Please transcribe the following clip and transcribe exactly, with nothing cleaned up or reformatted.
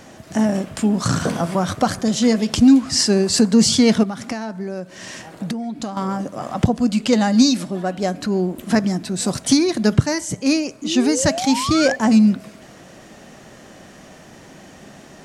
euh, pour avoir partagé avec nous ce, ce dossier remarquable dont un, à propos duquel un livre va bientôt, va bientôt sortir de presse. Et je vais sacrifier à une